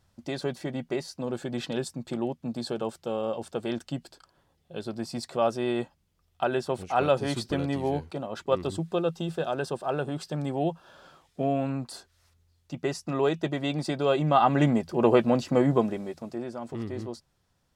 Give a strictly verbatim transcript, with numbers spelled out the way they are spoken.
das halt für die besten oder für die schnellsten Piloten, die es halt auf der, auf der Welt gibt. Also das ist quasi alles auf allerhöchstem Niveau. Genau, Sport der mhm. Superlative, alles auf allerhöchstem Niveau. Und die besten Leute bewegen sich da immer am Limit oder halt manchmal über dem Limit. Und das ist einfach mhm. das, was